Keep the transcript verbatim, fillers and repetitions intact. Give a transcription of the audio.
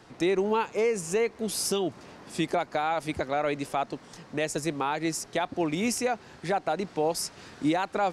ter uma execução. Fica, fica claro aí, de fato, nessas imagens que a polícia já está de posse e através